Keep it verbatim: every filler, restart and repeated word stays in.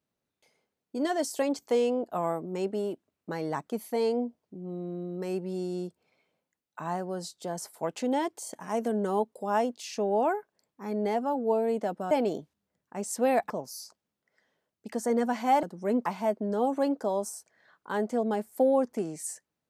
You know, the strange thing, or maybe my lucky thing, mm, maybe I was just fortunate. I don't know, quite sure. I never worried about any. I swear, wrinkles. Because I never had wrinkles. I had no wrinkles until my forties.